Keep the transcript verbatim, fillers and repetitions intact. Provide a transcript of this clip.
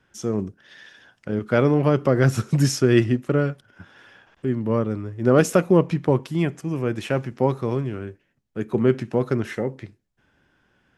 pensando. Aí o cara não vai pagar tudo isso aí pra ir embora, né? Ainda mais se tá com uma pipoquinha, tudo, vai deixar a pipoca onde, vai? Vai comer pipoca no shopping?